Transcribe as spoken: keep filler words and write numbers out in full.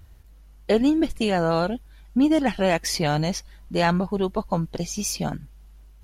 El investigador mide las reacciones de ambos grupos con precisión.